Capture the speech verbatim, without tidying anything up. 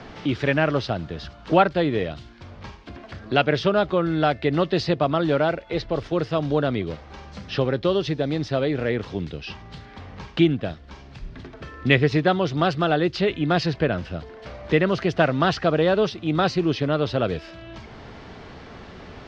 y frenarlos antes. Cuarta idea. La persona con la que no te sepa mal llorar es por fuerza un buen amigo, sobre todo si también sabéis reír juntos. Quinta. Necesitamos más mala leche y más esperanza. Tenemos que estar más cabreados y más ilusionados a la vez.